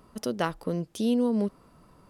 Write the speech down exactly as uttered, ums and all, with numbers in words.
da continuo mutamento